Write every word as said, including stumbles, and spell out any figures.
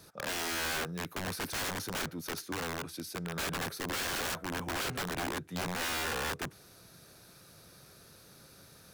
A někomu se třeba musím najít tu cestu, ale prostě se nenajde, jak se bude nějakou vyhovuje ten tým, to